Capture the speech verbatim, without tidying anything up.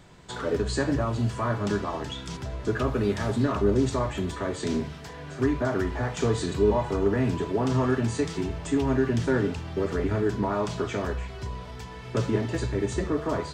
credit of seven thousand five hundred dollars. The company has not released options pricing. Three battery pack choices will offer a range of one hundred sixty, two hundred thirty, or three hundred miles per charge. But the anticipated sticker price